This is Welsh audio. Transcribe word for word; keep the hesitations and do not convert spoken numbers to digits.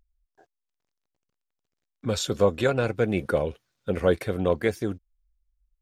Mae swyddogion arbenigol yn rhoi cefnogaeth i'w